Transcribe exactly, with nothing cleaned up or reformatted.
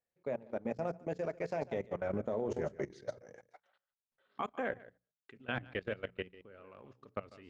Minä sanoin, että me siellä kesän keikkoja on noita uusia biisejä. Okei. Okay. Kyllä kesällä keikkoja ollaan, uskotaan siihen.